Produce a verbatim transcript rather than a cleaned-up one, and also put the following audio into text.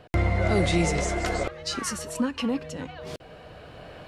Oh, Jesus. Jesus, it's not connecting.